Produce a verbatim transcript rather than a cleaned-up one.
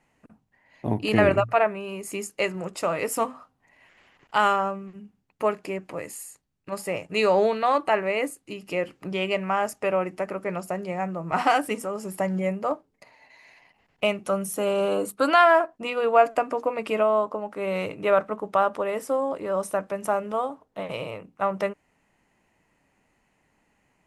Ok, Y la verdad para mí sí es es mucho eso. Am, Porque pues, no sé, digo uno tal vez y que lleguen más, pero ahorita creo que no están llegando más y solo se están yendo. Entonces, pues nada, digo, igual tampoco me quiero como que llevar preocupada por eso, yo estar pensando, eh, aún tengo